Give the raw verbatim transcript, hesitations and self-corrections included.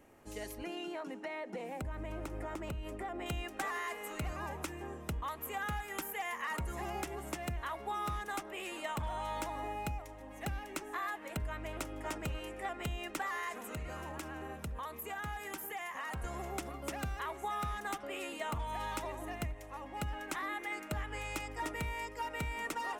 Just lean on me, baby. Coming, coming, coming back to you. Until you say I do, I wanna be your own. I'll be coming, coming, coming back to you. Until you say I do, I wanna be your own. I'll be coming, coming, coming back